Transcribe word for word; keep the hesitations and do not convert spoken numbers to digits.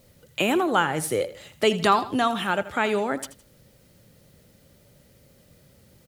analyze it. They don't know how to prioritize.